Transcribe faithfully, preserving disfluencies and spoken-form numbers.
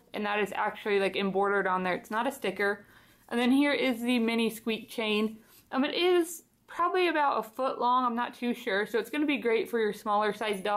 and that is actually like embroidered on there. It's not a sticker. And then here is the mini squeak chain. Um, it is probably about a foot long, I'm not too sure, so it's going to be great for your smaller size dog.